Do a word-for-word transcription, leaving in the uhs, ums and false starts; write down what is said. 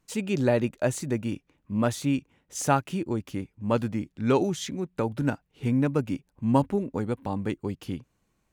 ꯁꯤꯒꯤ ꯂꯥꯏꯔꯤꯛ ꯑꯁꯤꯗꯒꯤ ꯃꯁꯤ ꯁꯥꯈꯤ ꯑꯣꯏꯈꯤ ꯃꯗꯨꯗꯤ ꯂꯧꯎ ꯁꯤꯡꯎ ꯇꯧꯗꯨꯅ ꯍꯤꯡꯅꯕꯒꯤ ꯃꯄꯨꯡ ꯑꯣꯏꯕ ꯄꯥꯝꯕꯩ ꯑꯣꯏꯈꯤ꯫